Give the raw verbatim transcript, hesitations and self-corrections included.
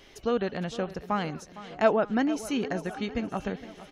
exploded in a show of defiance at what many see as the creeping author